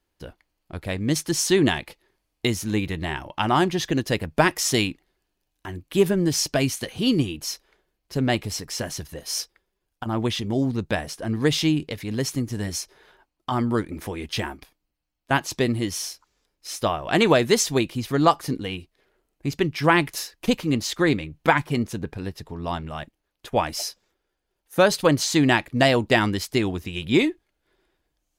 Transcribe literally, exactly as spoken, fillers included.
Okay, Mister Sunak is leader now, and I'm just going to take a back seat and give him the space that he needs to make a success of this. And I wish him all the best. And Rishi, if you're listening to this, I'm rooting for you, champ. That's been his style. Anyway, this week he's reluctantly, he's been dragged, kicking and screaming, back into the political limelight twice. First when Sunak nailed down this deal with the E U,